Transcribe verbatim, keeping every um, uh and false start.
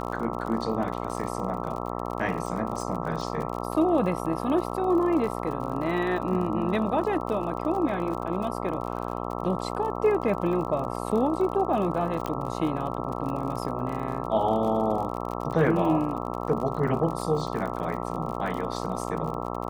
空調なら効かせる必要なんかないですよね、パソコンに対して。そうですね、その必要はないですけれどね、うんうん、でもガジェットはまあ興味あり、ありますけど、どっちかっていうとやっぱりなんか掃除とかのガジェットが欲しいなとかと思いますよね。ああ、例えば、うん、僕ロボット掃除機なんかいつも愛用してますけど、